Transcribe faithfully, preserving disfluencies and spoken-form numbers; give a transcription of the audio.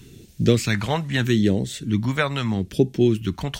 Dans sa grande bienveillance, le gouvernement propose de contrôler